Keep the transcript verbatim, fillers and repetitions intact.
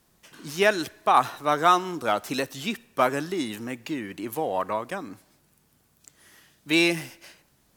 hjälpa varandra till ett djupare liv med Gud i vardagen. Vi